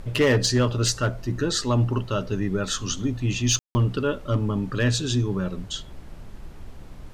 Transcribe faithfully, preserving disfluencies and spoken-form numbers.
Aquests i altres tàctiques l'han portat a diversos litigis contra amb empreses i governs.